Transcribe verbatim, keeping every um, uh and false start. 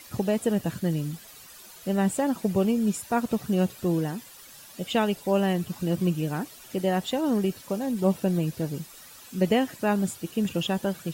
אנחנו בעצם מתכננים. למעשה אנחנו בונים מספר תוכניות פעולה, אפשר לקרוא להן תוכניות מגירה, כדי לאפשר לנו להתכונן באופן מיטבי. בדרך כלל מספיקים שלושה תרחישים